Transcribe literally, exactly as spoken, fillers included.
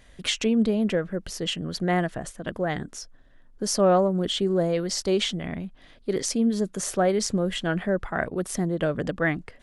Extreme danger of her position was manifest at a glance. The soil on which she lay was stationary, yet it seemed as if the slightest motion on her part would send it over the brink.